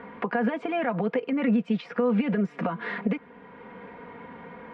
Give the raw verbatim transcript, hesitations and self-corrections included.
показателей работы энергетического ведомства.